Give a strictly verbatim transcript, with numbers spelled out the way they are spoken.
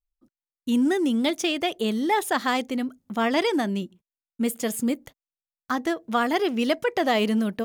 ഇന്ന് നിങ്ങൾ ചെയ്ത എല്ലാ സഹായത്തിനും വളരെ നന്ദി, മിസ്റ്റർ സ്മിത്ത്. അത് വളരെ വിലപ്പെട്ടതായിരുന്നുട്ടോ.